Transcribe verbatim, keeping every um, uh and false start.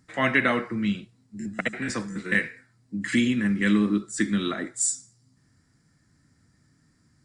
pointed out to me the brightness of the red, green, and yellow signal lights.